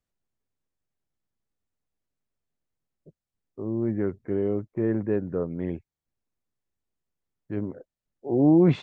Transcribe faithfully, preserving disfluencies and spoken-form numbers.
Uy, yo creo que el del dos mil. Yo me- Uy,